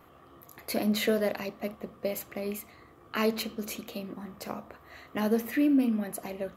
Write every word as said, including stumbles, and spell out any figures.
to ensure that I picked the best place, I T T T came on top. Now the three main ones I looked